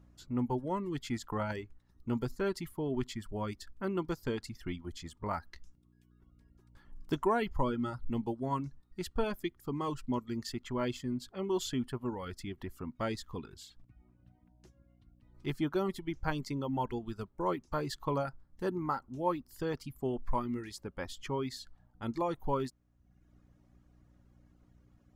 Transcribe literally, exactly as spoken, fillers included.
number one, which is grey, number thirty-four, which is white, and number thirty-three, which is black. The grey primer, number one, is perfect for most modelling situations and will suit a variety of different base colours. If you're going to be painting a model with a bright base colour, then matte white thirty-four primer is the best choice, and likewise